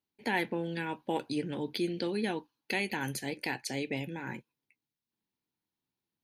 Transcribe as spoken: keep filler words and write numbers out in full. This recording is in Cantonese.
喺大埔滘博賢路見到有雞蛋仔格仔餅賣